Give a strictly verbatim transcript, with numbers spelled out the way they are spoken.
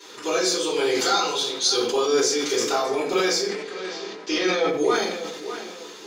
precios dominicanos, se puede decir que está a buen precio, tiene buen